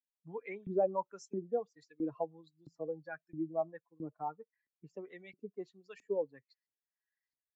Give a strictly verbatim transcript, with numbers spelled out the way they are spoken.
bu en güzel noktası ne biliyor musun? İşte böyle havuzlu, salıncaklı bilmem ne kurmak abi. İşte bu emeklilik yaşımızda şu olacak işte.